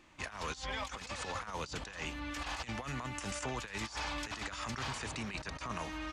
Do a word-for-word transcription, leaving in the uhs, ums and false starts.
hours, twenty-four hours a day. In one month and four days, they dig a one hundred fifty meter tunnel.